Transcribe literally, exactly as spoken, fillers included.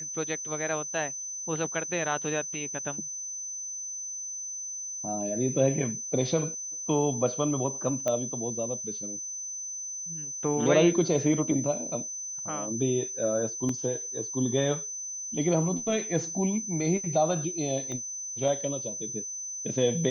Project वगैरह होता है, वो सब करते हैं, रात हो जाती है, खत्म। हाँ यार, ये तो है कि प्रेशर तो बचपन में बहुत कम था, अभी तो बहुत ज्यादा प्रेशर है। हम्म, तो मेरा भी वही। कुछ ऐसे ही रूटीन था। हम हाँ, हाँ। हम भी अ, स्कूल से स्कूल गए, लेकिन हम लोग तो स्कूल में ही ज्यादा एंजॉय करना चाहते थे। जैसे